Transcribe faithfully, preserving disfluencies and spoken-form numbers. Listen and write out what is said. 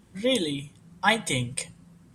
Really, I think.